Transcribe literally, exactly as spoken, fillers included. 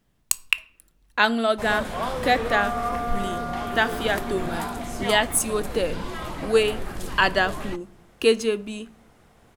Aŋlɔgã keta bli tafiatome liatiwo te woe aɖaƒlu kedzebi